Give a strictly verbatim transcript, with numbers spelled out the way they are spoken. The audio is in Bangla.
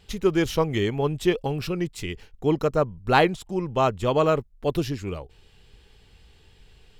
প্রতিষ্ঠিতদের সঙ্গে মঞ্চে অংশ নিচ্ছে কলকাতা ব্লাইন্ড স্কুল বা জবালার পথশিশুরাও